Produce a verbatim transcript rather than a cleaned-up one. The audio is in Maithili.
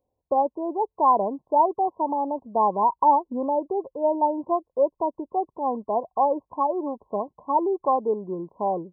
पैकेजक कारण चारिटा सामानक दावा आ यूनाइटेड एयरलाइंसक एकटा टिकट काउंटर अस्थायी रूप सँ खाली कऽ देल गेल छल।